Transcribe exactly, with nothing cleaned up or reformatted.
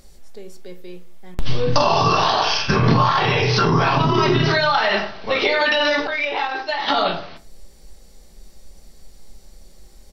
Stay spiffy. And oh, the body surrounding. Oh, I just realized the camera doesn't freaking have sound.